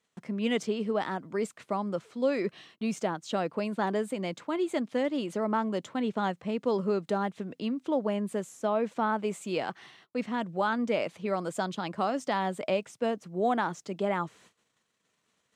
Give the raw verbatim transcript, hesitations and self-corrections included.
community who are at risk from the flu. New stats show Queenslanders in their twenties and thirties are among the twenty-five people who have died from influenza so far this year. We've had one death here on the Sunshine Coast as experts warn us to get our